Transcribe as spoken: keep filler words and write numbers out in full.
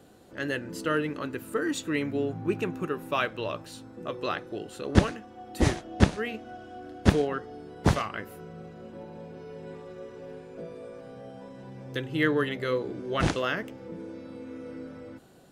And then starting on the first green wool, we can put our five blocks of black wool. So one, two, three, four, five. Then here we're gonna go one black,